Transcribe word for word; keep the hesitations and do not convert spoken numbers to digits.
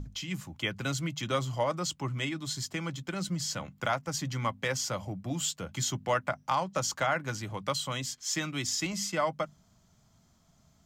ativo que é transmitido às rodas por meio do sistema de transmissão. Trata-se de uma peça robusta que suporta altas cargas e rotações, sendo essencial para